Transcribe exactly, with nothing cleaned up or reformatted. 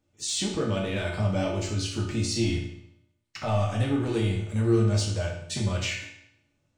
Super Monday Night Combat, which was for P C. Uh, I never really, I never really messed with that too much.